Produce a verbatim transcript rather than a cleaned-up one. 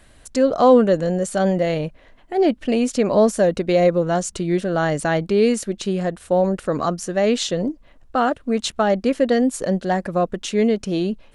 still older than the Sunday, and it pleased him also to be able thus to utilize ideas which he had formed from observation, but which by diffidence and lack of opportunity